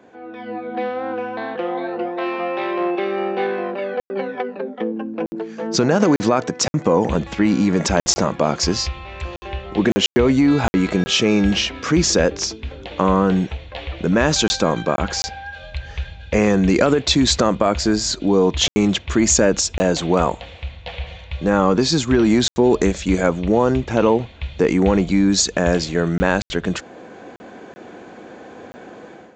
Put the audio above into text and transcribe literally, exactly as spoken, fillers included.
So now that we've locked the tempo on three Eventide stomp boxes, we're going to show you how you can change presets on the master stomp box, and the other two stomp boxes will change presets as well. Now this is really useful if you have one pedal that you want to use as your master control.